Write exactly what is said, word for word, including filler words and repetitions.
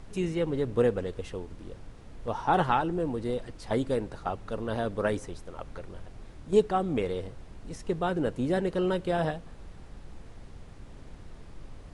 चीज़ ये मुझे बुरे भले का शऊर दिया। तो हर हाल में मुझे अच्छाई का इंतखाब करना है, बुराई से इज्तनाब करना है, ये काम मेरे हैं। इसके बाद नतीजा निकलना क्या है,